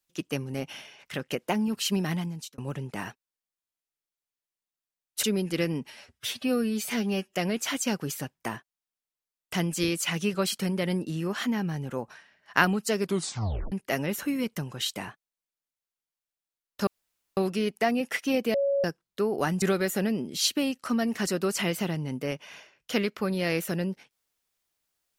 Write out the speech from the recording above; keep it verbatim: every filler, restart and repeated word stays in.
있기 때문에 그렇게 땅 욕심이 많았는지도 모른다. 주민들은 필요 이상의 땅을 차지하고 있었다. 단지 자기 것이 된다는 이유 하나만으로 아무짝에도 없는 땅을 소유했던 것이다. 더욱이 땅의 크기에 대한 생각도 완전 유럽에서는 십 에이커만 가져도 잘 살았는데 캘리포니아에서는